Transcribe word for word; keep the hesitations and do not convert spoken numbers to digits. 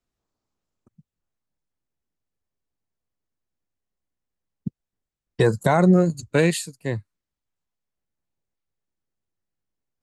É de carne, de peixe, de quê?